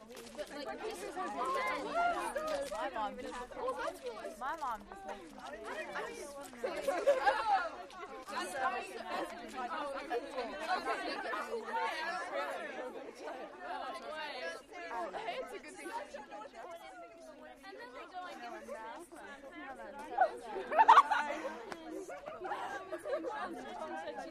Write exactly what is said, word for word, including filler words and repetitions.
But like this is my mom just my mom just makes me it's a good thing. And then they go and give us some